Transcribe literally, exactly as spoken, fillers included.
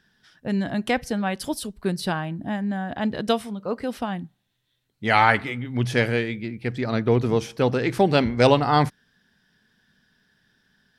een, een captain waar je trots op kunt zijn. En, uh, en dat vond ik ook heel fijn. Ja, ik, ik moet zeggen, ik, ik heb die anekdote wel eens verteld. Ik vond hem wel een aanvoerder.